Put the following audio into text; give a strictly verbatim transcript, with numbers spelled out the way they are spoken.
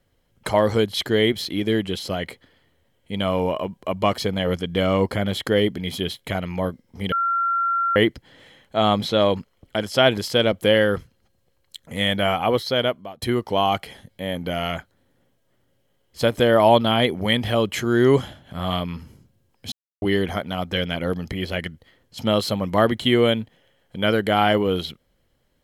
car hood scrapes either, just like, you know, a, a buck's in there with a doe kind of scrape, and he's just kind of more, you know, scrape. Um, so I decided to set up there, and uh, I was set up about two o'clock, and uh, sat there all night. Wind held true. Um, it's weird hunting out there in that urban piece. I could smell someone barbecuing. Another guy was